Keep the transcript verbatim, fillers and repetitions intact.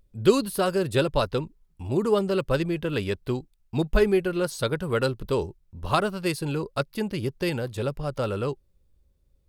దూద్ సాగర్ జలపాతం మూడు వందల పది మీటర్ల ఎత్తు, ముప్పై మీటర్ల సగటు వెడల్పుతో భారతదేశంలో అత్యంత ఎత్తైన జలపాతాలలో.